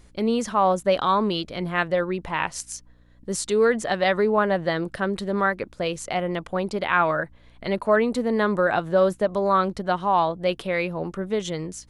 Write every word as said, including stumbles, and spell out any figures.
In these halls they all meet and have their repasts. The stewards of every one of them come to the marketplace at an appointed hour, and according to the number of those that belong to the hall they carry home provisions.